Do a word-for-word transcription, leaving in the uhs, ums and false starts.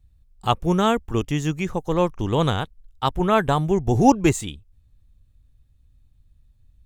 আপোনাৰ প্ৰতিযোগীসকলৰ তুলনাত আপোনাৰ দামবোৰ বহুত বেছি।